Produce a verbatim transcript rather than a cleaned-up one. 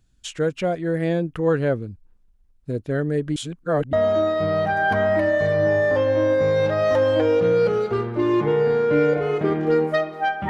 Stretch out your hand toward heaven, that there may be